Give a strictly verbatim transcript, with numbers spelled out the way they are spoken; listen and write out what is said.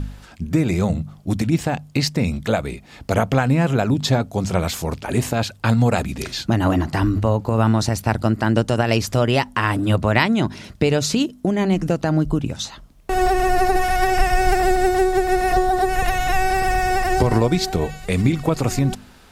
De León utiliza este enclave para planear la lucha contra las fortalezas almorávides. Bueno, bueno, tampoco vamos a estar contando toda la historia año por año, pero sí una anécdota muy curiosa. Por lo visto, en mil cuatrocientos...